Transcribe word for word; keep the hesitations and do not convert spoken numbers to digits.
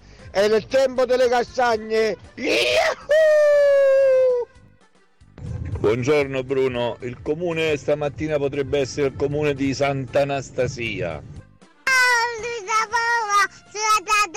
È il tempo delle castagne. Yahoo! Buongiorno Bruno, il comune stamattina potrebbe essere il comune di Sant'Anastasia.